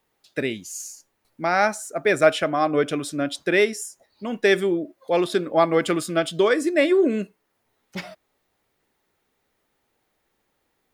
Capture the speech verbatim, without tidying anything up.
três. Mas, apesar de chamar A Noite Alucinante três, não teve o, o, Alucin... o A Noite Alucinante dois e nem o um.